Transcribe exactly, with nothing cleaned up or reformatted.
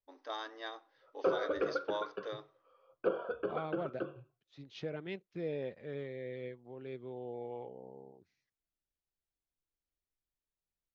montagna o fare degli sport? Ah, guarda, sinceramente eh, volevo